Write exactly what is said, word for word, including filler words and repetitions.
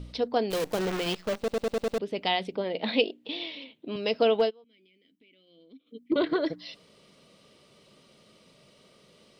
hecho, cuando, cuando me dijo eso, puse cara así como de, ay, mejor vuelvo mañana, pero